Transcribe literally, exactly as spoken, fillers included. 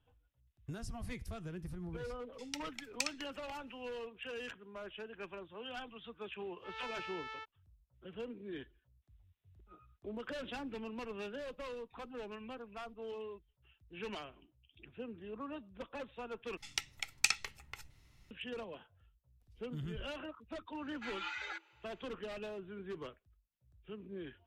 الناس ما فيك تفضل انت في المباشر. ولدي ولدي تو عنده يخدم مع شركه فرنسويه عنده ستة شهور سبع شهور فهمتني، وما كانش عنده من المرض هذا تو تقدر من المرض عنده جمعه فهمتني، ولد قص على ترك باش يروح فهمتني، اخر فكروا لي فوز تاع تركيا على زنزبار فهمتني.